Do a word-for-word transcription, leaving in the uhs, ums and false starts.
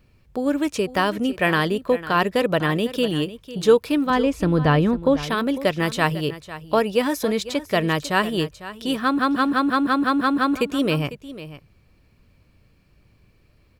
पूर्व चेतावनी प्रणाली को कारगर बनाने के लिए जोखिम वाले समुदायों को शामिल करना चाहिए और यह सुनिश्चित करना चाहिए कि हम हम हम हम हम हम हम हम स्थिति में हैं।